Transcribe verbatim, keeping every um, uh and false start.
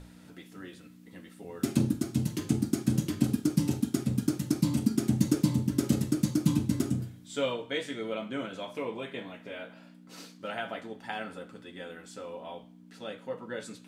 It could be threes and it can be fours. So basically what I'm doing is I'll throw a lick in like that, but I have like little patterns I put together. So I'll play chord progressions